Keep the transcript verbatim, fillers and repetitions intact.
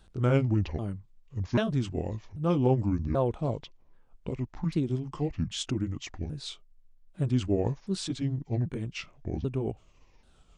The man went home and found his wife no longer in the old hut, but a pretty little cottage stood in its place, and his wife was sitting on a bench by the door.